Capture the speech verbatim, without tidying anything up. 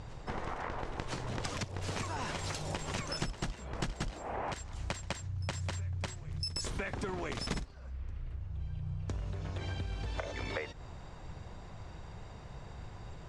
Spectre waste. You made